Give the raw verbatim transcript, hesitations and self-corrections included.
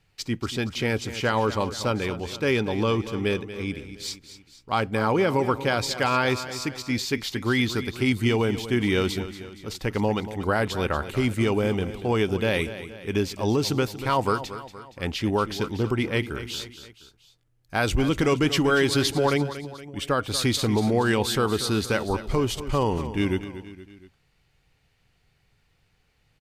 sixty percent chance of showers on Sunday. It will stay in the low to mid eighties. Right now, we have overcast skies, sixty-six degrees at the K V O M studios. And let's take a moment and congratulate our K V O M Employee of the Day. It is Elizabeth Calvert, and she works at Liberty Acres. As we look at obituaries this morning, we start to see some memorial services that were postponed due to